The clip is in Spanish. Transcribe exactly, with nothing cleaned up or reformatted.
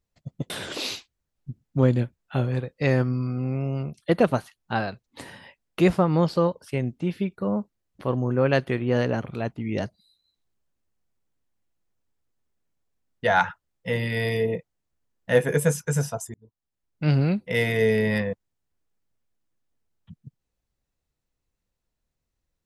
Bueno, a ver. Em, esta es fácil. A ver. ¿Qué famoso científico formuló la teoría de la relatividad? Ya. Eh, ese, ese es, ese es fácil. Ujú. Eh,